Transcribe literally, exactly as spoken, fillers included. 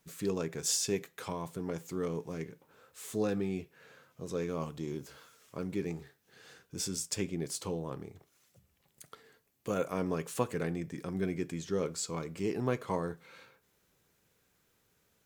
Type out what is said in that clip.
feel like a sick cough in my throat, like phlegmy. I was like, oh, dude, I'm getting, this is taking its toll on me. But I'm like, fuck it, I need the, I'm going to get these drugs. So I get in my car,